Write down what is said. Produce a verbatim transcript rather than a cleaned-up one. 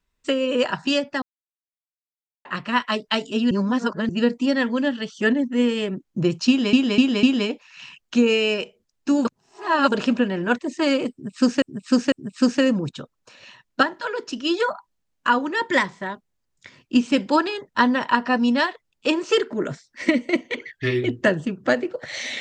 Se a fiestas. Acá hay, hay, hay un más divertido en algunas regiones de, de Chile, Chile, Chile, Chile, que tú, ah, por ejemplo, en el norte se sucede, sucede, sucede mucho. Van todos los chiquillos a una plaza y se ponen a, na- a caminar en círculos. Sí. Es tan simpático.